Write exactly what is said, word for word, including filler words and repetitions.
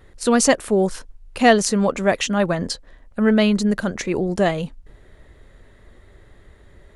So I set forth, careless in what direction I went, and remained in the country all day.